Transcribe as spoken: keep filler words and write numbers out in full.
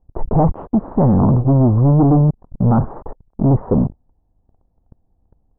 To catch the sound, we really must listen.